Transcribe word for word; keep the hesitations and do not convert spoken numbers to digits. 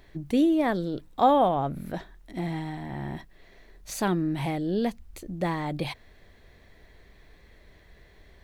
del av eh, samhället där det